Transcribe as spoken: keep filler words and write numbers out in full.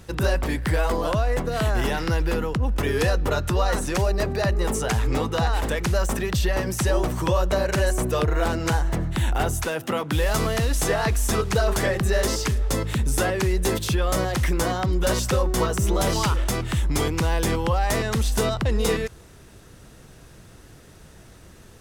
допекала. Ой, да. Я наберу: привет, братва, сегодня пятница. Ну да, тогда встречаемся у входа ресторана. Оставь проблемы всяк сюда входящий. Зови девчонок к нам, да что послаще. Мы наливаем, что не...